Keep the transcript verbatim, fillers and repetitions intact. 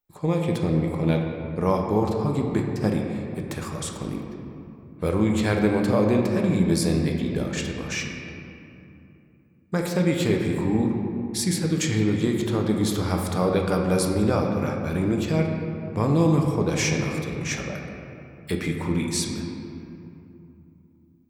کمکتان می‌کند راهبردهای بهتری اتخاذ کنید و رویکرد متعادل‌تری به زندگی داشته باشید. مکتبی که اپیکور سیصد و چهل و یک تا دویست و هفتاد قبل از میلاد رهبری می‌کرد با نام خودش شناخته می‌شود: اپیکوریسم.